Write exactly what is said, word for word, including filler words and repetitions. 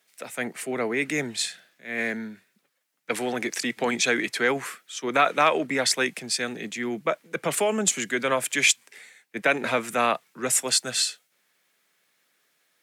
I think, four away games. Um, they've only got three points out of twelve, so that that will be a slight concern to Gio. But the performance was good enough. Just they didn't have that ruthlessness.